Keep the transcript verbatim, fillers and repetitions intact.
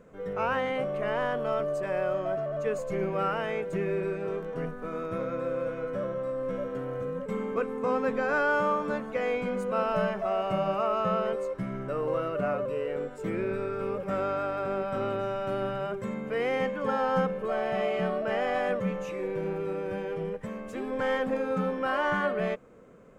I cannot tell just who I do prefer, but for the girl that gains my heart, the world I'll give to her. Fiddler, play a merry tune to men who marry.